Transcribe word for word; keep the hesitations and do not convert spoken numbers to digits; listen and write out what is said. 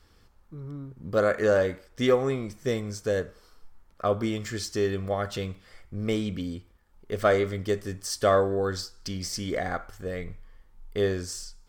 Mm-hmm. But like the only things that I'll be interested in watching, maybe if I even get the Star Wars D C app thing, is